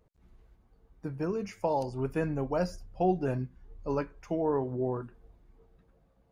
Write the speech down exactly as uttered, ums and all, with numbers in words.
The village falls within the West Polden electoral ward.